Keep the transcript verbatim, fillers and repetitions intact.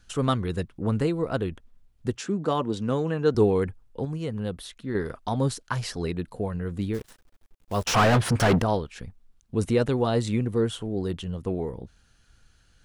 Remember that when they were uttered, the true God was known and adored only in an obscure, almost isolated corner of the earth, while triumphant idolatry was the otherwise universal religion of the world.